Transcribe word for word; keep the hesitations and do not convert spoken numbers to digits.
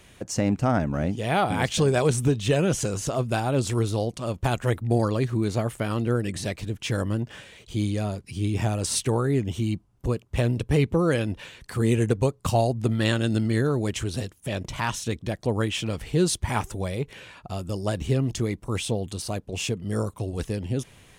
at the same time, right? Yeah, actually, that was the genesis of that as a result of Patrick Morley, who is our founder and executive chairman. He uh, he had a story and he put pen to paper and created a book called The Man in the Mirror, which was a fantastic declaration of his pathway uh, that led him to a personal discipleship miracle within his